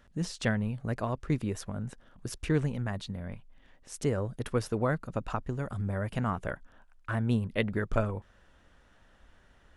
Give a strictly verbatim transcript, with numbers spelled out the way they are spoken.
This journey, like all previous ones, was purely imaginary. Still, it was the work of a popular American author. I mean Edgar Poe.